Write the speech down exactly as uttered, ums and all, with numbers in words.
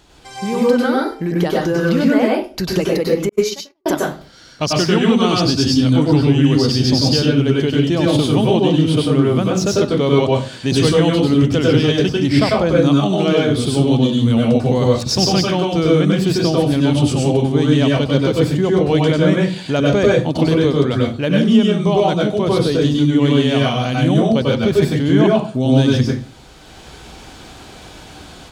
Lyon demain, le quart d'heure lyonnais, toute l'actualité chaque matin. Parce que Lyon demain se destine aujourd'hui voici l'essentiel de l'actualité en ce vendredi. Nous sommes le vingt-sept octobre. Les soignantes de l'hôpital gériatrique des Charpennes en grève ce vendredi. Nous verrons pourquoi. cent cinquante manifestants finalement se sont retrouvés hier près de la préfecture pour réclamer la paix entre les peuples. La millième borne à compost a été inaugurée hier à Lyon près de la préfecture où on est